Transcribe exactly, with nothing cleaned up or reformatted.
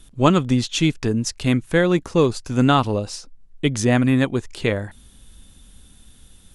One of these chieftains came fairly close to the Nautilus, examining it with care.